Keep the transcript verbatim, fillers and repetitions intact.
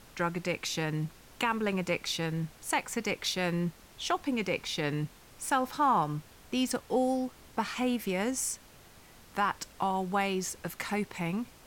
drug addiction, gambling addiction, sex addiction, shopping addiction, self-harm. These are all behaviours that are ways of coping